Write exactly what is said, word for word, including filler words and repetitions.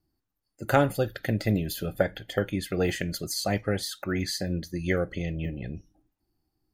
The conflict continues to affect Turkey's relations with Cyprus, Greece and the European Union.